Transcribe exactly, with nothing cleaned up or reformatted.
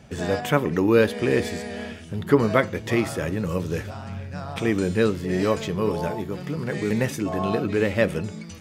I've travelled to worse places, and coming back to Teesside, you know, over the Cleveland Hills, the Yorkshire Moors, that you go, we're nestled in a little bit of heaven.